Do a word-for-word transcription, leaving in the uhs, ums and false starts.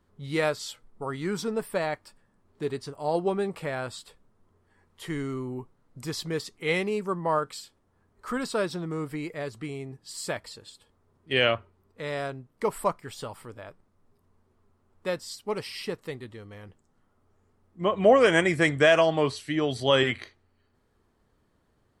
yes, we're using the fact that it's an all-woman cast to dismiss any remarks criticizing the movie as being sexist. Yeah. And go fuck yourself for that. That's what a shit thing to do, man. M- more than anything, that almost feels like